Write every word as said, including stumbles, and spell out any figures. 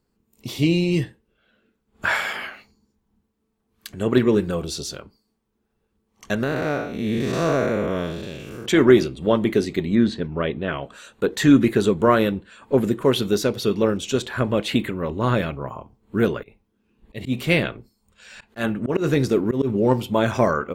he, nobody really notices him. And that, uh, two reasons. One, because he could use him right now. But two, because O'Brien, over the course of this episode, learns just how much he can rely on Rom, really. And he can. And one of the things that really warms my heart